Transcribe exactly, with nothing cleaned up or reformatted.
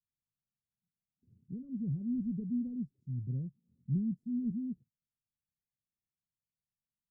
Jenomže havíři dobývali stříbro, mincí řích